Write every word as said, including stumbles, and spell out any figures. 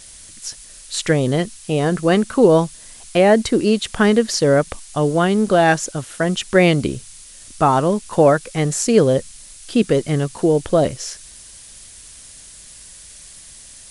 Strain it, and when cool, add to each pint of syrup a wine glass of French brandy. Bottle, cork, and seal it. Keep it in a cool place.